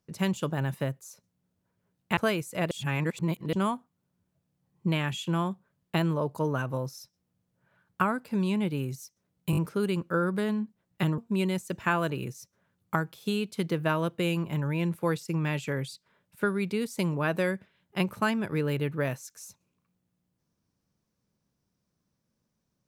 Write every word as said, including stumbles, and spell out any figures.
potential benefits. At place at international, national, and local levels. Our communities, including urban and municipalities, are key to developing and reinforcing measures for reducing weather and climate-related risks.